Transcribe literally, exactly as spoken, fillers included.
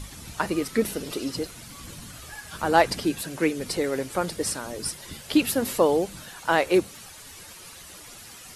I think it's good for them to eat it. I like to keep some green material in front of the sows. Keeps them full. Uh, it